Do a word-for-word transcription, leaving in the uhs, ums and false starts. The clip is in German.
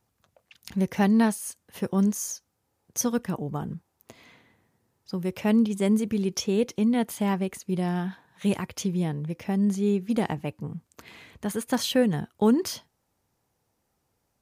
wir können das für uns zurückerobern. So, wir können die Sensibilität in der Cervix wieder reaktivieren. Wir können sie wiedererwecken. Das ist das Schöne. Und